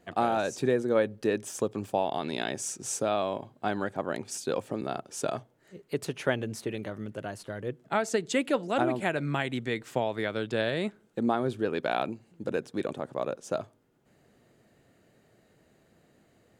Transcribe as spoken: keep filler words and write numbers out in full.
Uh, two days ago, I did slip and fall on the ice, so I'm recovering still from that. So it's a trend in student government that I started. I would say Jacob Ludwig had a mighty big fall the other day. And mine was really bad, but it's we don't talk about it. So